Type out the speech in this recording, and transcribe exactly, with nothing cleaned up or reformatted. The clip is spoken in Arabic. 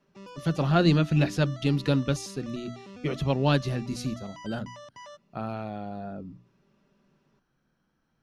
الفترة هذه ما في إلا حساب جيمس جان بس اللي يعتبر واجهة لدي سي ترى الآن. آه